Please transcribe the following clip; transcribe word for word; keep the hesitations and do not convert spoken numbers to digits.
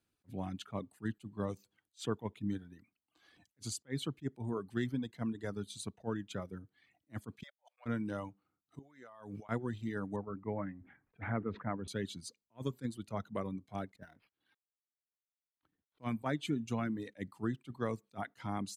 launch called Grief to Growth Circle Community. It's a space for people who are grieving to come together to support each other, and for people who want to know who we are, why we're here, where we're going, to have those conversations, all the things we talk about on the podcast. So I invite you to join me at grief to growth dot com